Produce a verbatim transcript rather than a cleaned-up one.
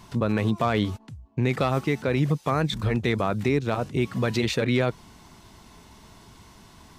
बन नहीं पाई। निकाह के करीब पाँच घंटे बाद देर रात एक बजे शरिया